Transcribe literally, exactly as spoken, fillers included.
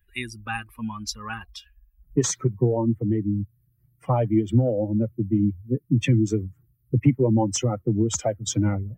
is bad for Montserrat. This could go on for maybe five years more, and that would be, in terms of the people of Montserrat, the worst type of scenario.